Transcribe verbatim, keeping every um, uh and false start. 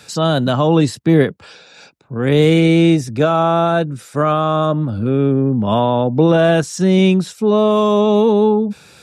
Son, the Holy Spirit. Praise God, from whom all blessings flow.